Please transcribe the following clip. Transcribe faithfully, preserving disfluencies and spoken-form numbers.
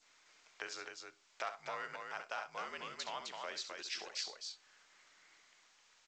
There's a, there's a that moment, at that moment in time, you face with a choice.